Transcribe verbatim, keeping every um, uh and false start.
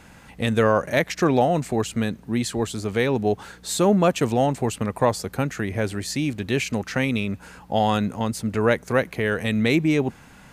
And there are extra law enforcement resources available. So much of law enforcement across the country has received additional training on, on some direct threat care and may be able